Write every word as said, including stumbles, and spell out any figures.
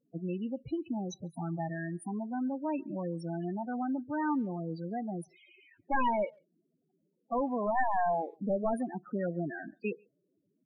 Like maybe the pink noise performed better, and some of them the white noise, or another one the brown noise, or red noise. But overall, there wasn't a clear winner. It